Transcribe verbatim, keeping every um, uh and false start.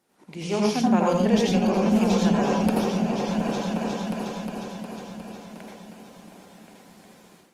Dijous se'n va a Londres i no torna fins a Nadal.